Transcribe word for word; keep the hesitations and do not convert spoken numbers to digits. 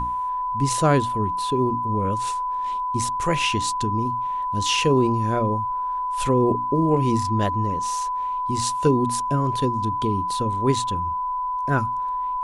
besides for its own worth, is precious to me as showing how, through all his madness, his thoughts entered the gates of wisdom. Ah,